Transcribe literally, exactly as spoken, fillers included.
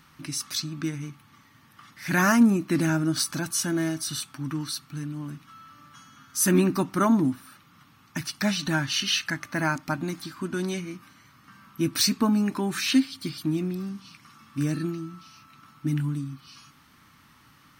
z příběhy, chrání ty dávno ztracené, co z půdou splynuli. Semínko, promluv, ať každá šiška, která padne tichu do něhy, je připomínkou všech těch němých, věrných, minulých.